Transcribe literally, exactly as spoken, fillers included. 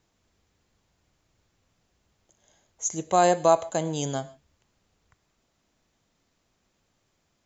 слепая бабка нина